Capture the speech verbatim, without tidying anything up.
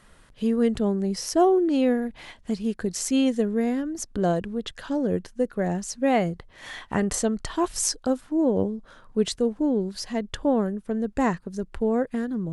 He went only so near that he could see the ram's blood which colored the grass red, and some tufts of wool which the wolves had torn from the back of the poor animal.